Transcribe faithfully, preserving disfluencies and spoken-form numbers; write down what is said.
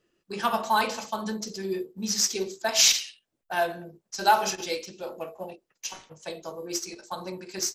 We have applied for funding to do mesoscale fish, um, so that was rejected, but we're going to try and find other ways to get the funding, because